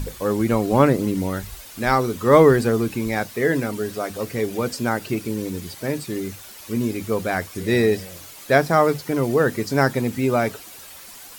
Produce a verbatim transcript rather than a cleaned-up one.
or we don't want it anymore. Now the growers are looking at their numbers like, okay, what's not kicking in the dispensary? We need to go back to this. That's how it's going to work. It's not going to be like,